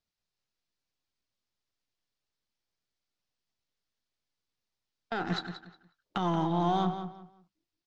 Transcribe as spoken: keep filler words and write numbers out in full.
อ่ะอ๋อ